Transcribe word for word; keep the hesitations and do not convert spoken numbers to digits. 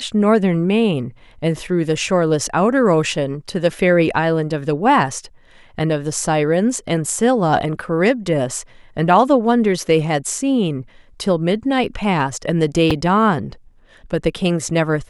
northern Maine and through the shoreless outer ocean to the fairy island of the west, and of the Sirens and Scylla and Charybdis, and all the wonders they had seen, till midnight passed and the day dawned. But the kings never